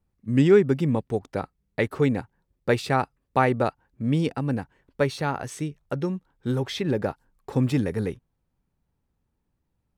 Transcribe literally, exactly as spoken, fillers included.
ꯃꯤꯑꯣꯏꯕꯒꯤ ꯃꯄꯣꯛꯇ ꯑꯩꯈꯣꯏꯅ ꯄꯩꯁꯥ ꯄꯥꯏꯕ ꯃꯤ ꯑꯃꯅ ꯄꯩꯁꯥ ꯑꯁꯤ ꯑꯗꯨꯝ ꯂꯧꯁꯤꯜꯂꯒ ꯈꯣꯝꯖꯤꯜꯂꯒ ꯂꯩ꯫